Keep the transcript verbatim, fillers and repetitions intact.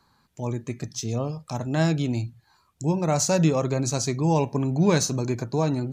politik kecil karena gini, gue ngerasa di organisasi gue walaupun gue sebagai ketuanya,